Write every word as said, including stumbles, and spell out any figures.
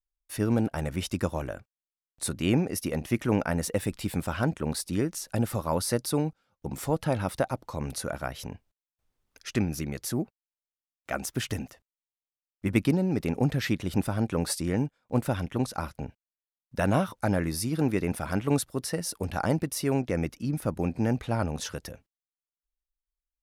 Firmen eine wichtige Rolle. Zudem ist die Entwicklung eines effektiven Verhandlungsstils eine Voraussetzung, um vorteilhafte Abkommen zu erreichen. Stimmen Sie mir zu? Ganz bestimmt. Wir beginnen mit den unterschiedlichen Verhandlungsstilen und Verhandlungsarten. Danach analysieren wir den Verhandlungsprozess unter Einbeziehung der mit ihm verbundenen Planungsschritte.